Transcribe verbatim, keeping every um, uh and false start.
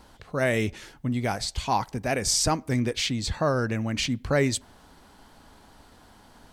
pray when you guys talk, that that is something that she's heard. And when she prays